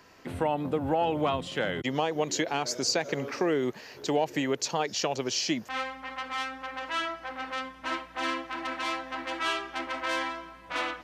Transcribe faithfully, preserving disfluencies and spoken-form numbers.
From the Rollwell show. You might want to ask the second crew to offer you a tight shot of a sheep.